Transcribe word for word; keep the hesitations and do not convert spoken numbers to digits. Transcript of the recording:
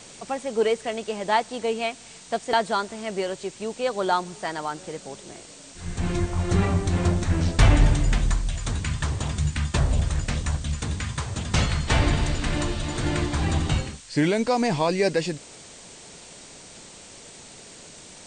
सफर से गुरेज करने की हिदायत की गई है। तफसीलात जानते हैं ब्यूरो चीफ यू के गुलाम हुसैन अवान की रिपोर्ट में। श्रीलंका में हालिया दहशत